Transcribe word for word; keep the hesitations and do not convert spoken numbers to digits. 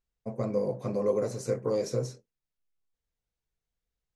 ¿no? Cuando, cuando logras hacer proezas.